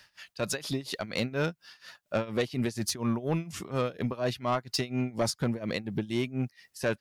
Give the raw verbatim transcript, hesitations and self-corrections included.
tatsächlich am Ende, äh, welche Investitionen lohnen äh, im Bereich Marketing, was können wir am Ende belegen, ist halt